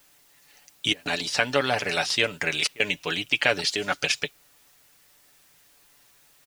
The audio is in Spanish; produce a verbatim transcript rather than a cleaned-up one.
y analizando la relación religión y política desde una perspectiva.